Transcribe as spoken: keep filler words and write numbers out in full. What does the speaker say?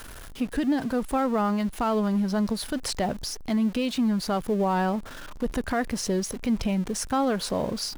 He could not go far wrong in following his uncle's footsteps and engaging himself a while with the carcasses that contained the scholar souls.